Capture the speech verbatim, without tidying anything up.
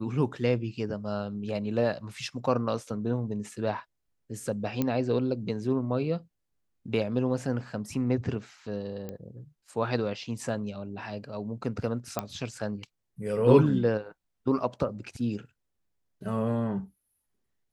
بيقولوا كلابي كده، ما يعني لا مفيش مقارنة أصلا بينهم وبين السباحة. السباحين عايز أقول لك بينزلوا المية بيعملوا مثلا خمسين متر في في واحد وعشرين ثانية ولا حاجة، أو ممكن كمان تسعتاشر ثانية. يا راجل. دول دول أبطأ بكتير. اه